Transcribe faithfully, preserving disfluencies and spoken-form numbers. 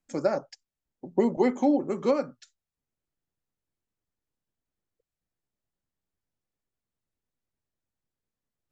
for that. We're, we're cool. We're good.